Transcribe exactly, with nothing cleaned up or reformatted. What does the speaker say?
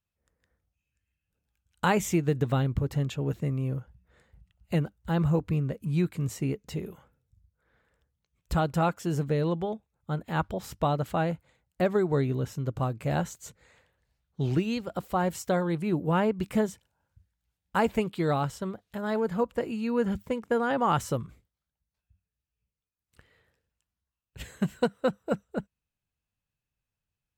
I see the divine potential within you, and I'm hoping that you can see it too. Todd Talks is available on Apple, Spotify, everywhere you listen to podcasts. Leave a five-star review. Why? Because I think you're awesome, and I would hope that you would think that I'm awesome.